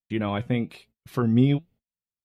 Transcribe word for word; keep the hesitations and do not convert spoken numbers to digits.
You know, I think for me,